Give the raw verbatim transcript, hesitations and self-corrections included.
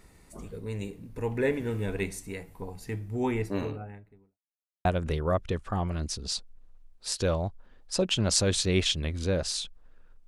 Quindi problemi non ne avresti, ecco, se vuoi esplorare mm. anche quello. Out of the eruptive prominences. Still, such an association exists.